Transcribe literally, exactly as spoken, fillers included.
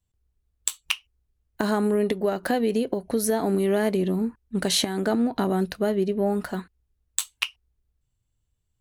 Aha murundi gwa kabiri okuza omwirwariro nkashangamu abantu babiri bonka.